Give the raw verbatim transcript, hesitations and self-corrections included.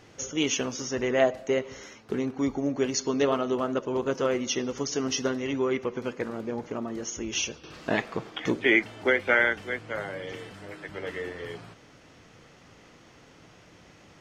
Strisce, non so se le lette, quello in cui comunque rispondevano a domanda provocatoria dicendo forse non ci danno i rigori proprio perché non abbiamo più la maglia a strisce. Ecco, tu. Sì, questa, questa, è, questa è quella che